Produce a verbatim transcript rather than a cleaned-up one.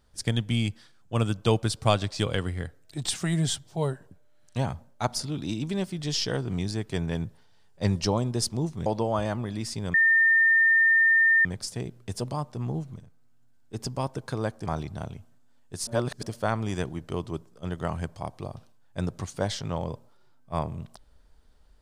It's going to be one of the dopest projects you'll ever hear. It's free to support. Yeah, absolutely. Even if you just share the music and then and join this movement. Although I am releasing a mixtape, it's about the movement. It's about the collective Nali Nali. It's the family that we build with Underground Hip Hop Blog and the professional um,